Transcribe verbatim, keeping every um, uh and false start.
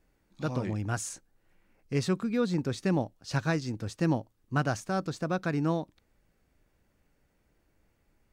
だと思います、はい、え職業人としても社会人としてもまだスタートしたばかりの